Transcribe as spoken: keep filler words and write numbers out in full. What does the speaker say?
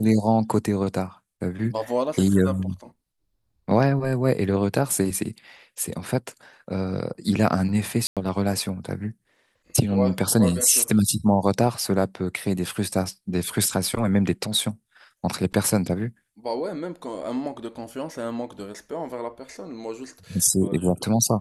tolérant côté retard, t'as vu? Bah voilà, c'est Et très euh, important. ouais, ouais, ouais. Et le retard, c'est, c'est, c'est en fait, euh, il a un effet sur la relation, t'as vu? Si Ouais, une personne ouais, est bien sûr. systématiquement en retard, cela peut créer des frustra- des frustrations et même des tensions entre les personnes, t'as vu? Bah ouais, même quand un manque de confiance et un manque de respect envers la personne. Moi, juste, C'est euh, exactement ça.